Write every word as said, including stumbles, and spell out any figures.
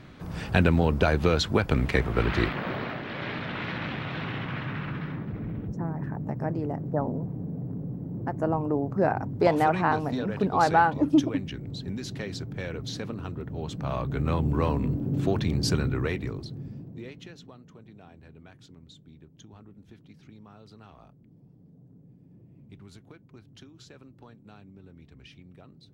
and a more diverse weapon capability. ใช่ค่ะแต่ก็ดีแหละเดี๋ยวอาจจะลองดูเพื่อเปลี่ยนแนวทางเหมือนคุณออยบ้าง two engines, in this case a pair of seven hundred horsepower Gnome Rhone fourteen cylinder radials. The H S one twenty-nine had a maximum speed of two hundred fifty-three miles an hour. It was equipped with two seven point nine millimeter machine guns,